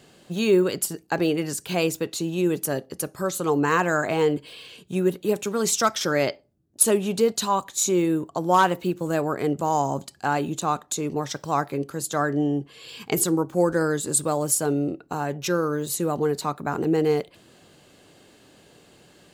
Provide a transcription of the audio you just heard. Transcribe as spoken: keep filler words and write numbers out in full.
you, it's, I mean, it is a case, but to you, it's a, it's a personal matter, and you would, you have to really structure it. So you did talk to a lot of people that were involved. Uh, you talked to Marcia Clark and Chris Darden and some reporters, as well as some uh, jurors who I want to talk about in a minute.